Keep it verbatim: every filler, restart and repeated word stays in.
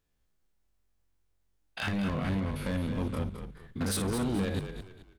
ايوه ايوه فاهم قصدك. بس بس هو ال-